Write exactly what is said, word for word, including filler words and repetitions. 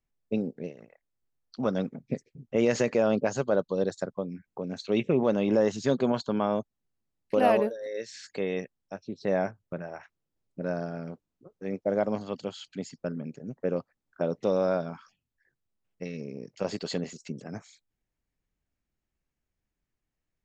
en, eh, bueno, en- ella se ha quedado en casa para poder estar con, con nuestro hijo y bueno, y la decisión que hemos tomado por ahora Claro. es que así sea para, para encargarnos nosotros principalmente, ¿no? Pero claro, toda, eh, toda situación es distinta, ¿no?